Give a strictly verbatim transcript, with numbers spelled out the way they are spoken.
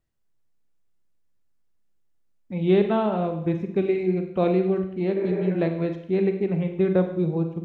ये ना बेसिकली टॉलीवुड की है, हिंदी लैंग्वेज की है, लेकिन हिंदी डब भी हो चुकी